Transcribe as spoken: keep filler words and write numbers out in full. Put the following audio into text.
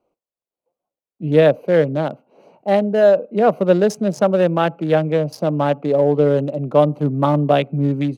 Yeah, fair enough. And uh, yeah, for the listeners, some of them might be younger, some might be older and, and gone through mountain bike movies.